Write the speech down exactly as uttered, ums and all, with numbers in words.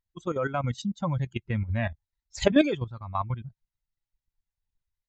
주소 열람을 신청을 했기 때문에 새벽에 조사가 마무리가